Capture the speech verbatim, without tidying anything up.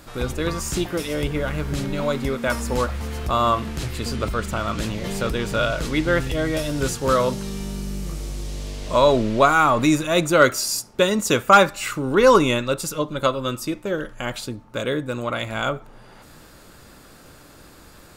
this. There's a secret area here. I have no idea what that's for. Um, actually, this is the first time I'm in here. So there's a rebirth area in this world. Oh wow, these eggs are expensive. Five trillion. Let's just open a couple of them and see if they're actually better than what I have.